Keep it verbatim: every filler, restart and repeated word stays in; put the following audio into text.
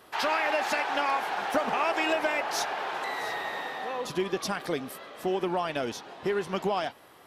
Trying a second half from Harvey Livett to do the tackling for the Rhinos. Here is Maguire.